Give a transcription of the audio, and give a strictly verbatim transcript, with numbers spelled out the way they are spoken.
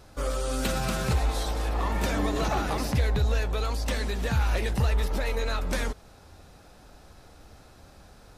I'm paralyzed. I'm scared to live, but I'm scared to die. And if life is pain, then I bear